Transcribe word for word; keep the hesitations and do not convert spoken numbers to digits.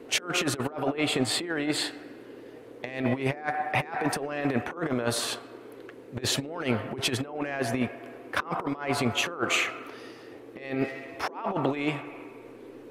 Churches of Revelation series, and we ha- happen to land in Pergamos this morning, which is known as the compromising church. And probably